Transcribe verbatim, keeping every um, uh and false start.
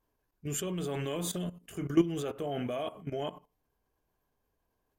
Nous sommes en noces, Trublot nous attend en bas, moi…